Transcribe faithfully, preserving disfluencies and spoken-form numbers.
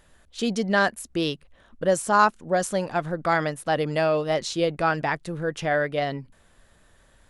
She did not speak, but a soft rustling of her garments let him know that she had gone back to her chair again.